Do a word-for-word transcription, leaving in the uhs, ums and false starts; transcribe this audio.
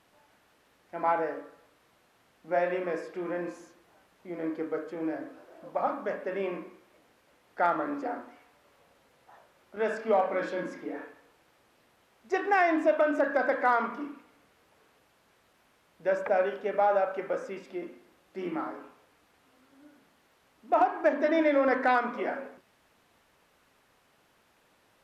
हमारे वैली में students union के बच्चों ने बहुत बेहतरीन काम अंजाम दिया, रेस्क्यू ऑपरेशंस किया, जितना इनसे बन सकता था काम की। दस तारीख के बाद आपके बसीज की टीम आई, बहुत बेहतरीन इन्होंने काम किया।